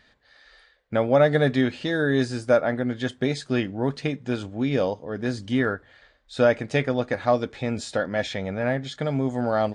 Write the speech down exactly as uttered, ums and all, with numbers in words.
Now what I'm going to do here is, is that I'm going to just basically rotate this wheel or this gear so I can take a look at how the pins start meshing, and then I'm just going to move them around